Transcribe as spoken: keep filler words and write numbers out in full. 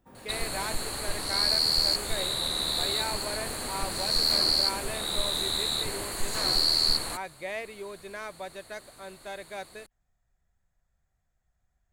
के राज्य सरकारक संगहि पर्यावरण आ वन मंत्रालय सँ विभिन्न योजना आ गैर योजना बजटक अन्तर्गत